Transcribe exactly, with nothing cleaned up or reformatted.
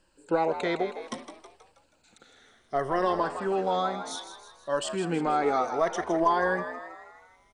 throttle cable. I've run all my fuel lines, or excuse me, my uh, electrical wiring.